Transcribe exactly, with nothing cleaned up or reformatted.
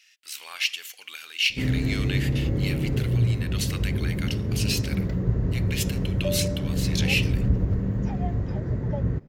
Zvláště v odlehlejších regionech je vytrvalý nedostatek lékařů a sester. Jak byste tuto situaci řešili?